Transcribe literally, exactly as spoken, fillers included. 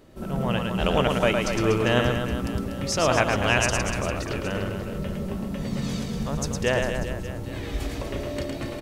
I don't want to. I don't want to fight two of them. You saw what happened last time I fought two of them. Lots of dead.